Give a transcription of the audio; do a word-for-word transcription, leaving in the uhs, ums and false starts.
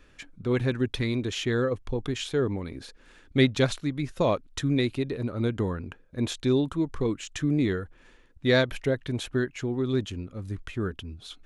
though it had retained a share of popish ceremonies, may justly be thought too naked and unadorned, and still to approach too near the abstract and spiritual religion of the Puritans.